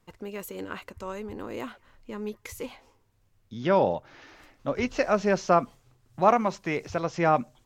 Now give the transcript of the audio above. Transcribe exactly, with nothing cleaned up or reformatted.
että mikä siinä on ehkä toiminut ja, ja miksi? Joo, no itse asiassa varmasti sellaisia